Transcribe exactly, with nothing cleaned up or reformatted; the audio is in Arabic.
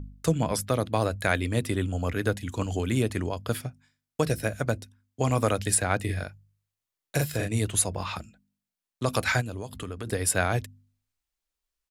ثم أصدرت بعض التعليمات للممرضة الكونغولية الواقفة وتثاءبت ونظرت لساعتها. الثانية صباحا. لقد حان الوقت لبضع ساعات